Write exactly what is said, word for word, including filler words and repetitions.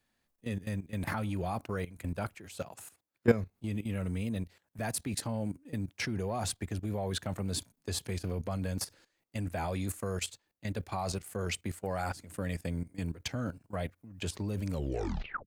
in, in, in how you operate and conduct yourself. Yeah. You, you know what I mean? And that speaks home and true to us because we've always come from this, this space of abundance and value first and deposit first before asking for anything in return, right? Just living a life.